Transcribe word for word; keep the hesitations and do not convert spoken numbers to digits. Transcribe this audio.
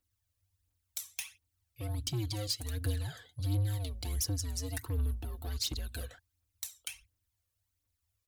Emiti egya kiragala girinaanidde ensozi ziriko omuddo ogwa kiragala.